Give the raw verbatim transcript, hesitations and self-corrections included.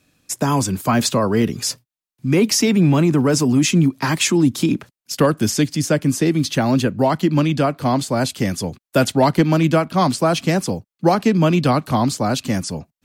Thousand five-star ratings. Make saving money the resolution you actually keep. Start the sixty-second savings challenge at rocketmoney.com slash cancel. That's rocketmoney.com slash cancel. rocketmoney.com slash cancel.